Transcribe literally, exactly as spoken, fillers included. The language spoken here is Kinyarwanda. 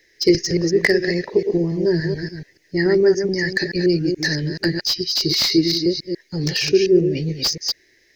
keretse ngo bigaragaye ko uwo mwana yaba amaze imyaka irenga itanu akikishije amashuri y'ubumenyi gusa.